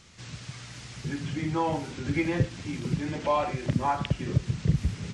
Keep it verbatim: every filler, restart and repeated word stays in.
It is to be known that the living entity within the body is not killed.